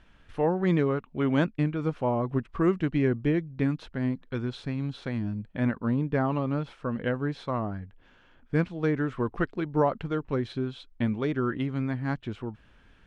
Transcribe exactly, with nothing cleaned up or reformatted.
Before we knew it, we went into the fog, which proved to be a big, dense bank of the same sand, and it rained down on us from every side. Ventilators were quickly brought to their places, and later even the hatches were.